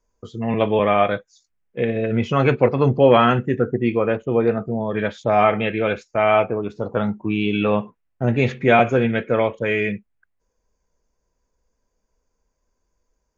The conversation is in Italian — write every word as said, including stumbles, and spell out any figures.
forse non lavorare. Eh, mi sono anche portato un po' avanti perché dico adesso voglio un attimo rilassarmi, arriva l'estate, voglio stare tranquillo. Anche in spiaggia mi metterò, sai,